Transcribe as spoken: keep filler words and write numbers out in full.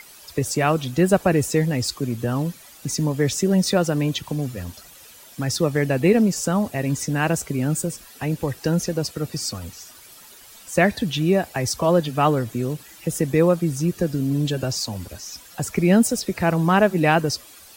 especial de desaparecer na escuridão e se mover silenciosamente como o vento. Mas sua verdadeira missão era ensinar às crianças a importância das profissões. Certo dia, a escola de Valorville recebeu a visita do Ninja das Sombras. As crianças ficaram maravilhadas